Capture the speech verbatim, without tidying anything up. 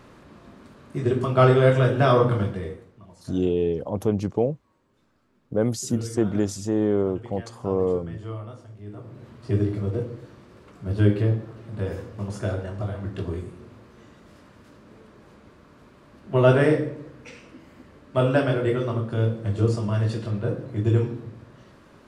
qui est Antoine Dupont. Même s'il s'est blessé euh, contre... euh, വളരെ നല്ല മെലഡികൾ നമുക്ക് മെജോ സമ്മാനിച്ചിട്ടുണ്ട്. ഇതിലും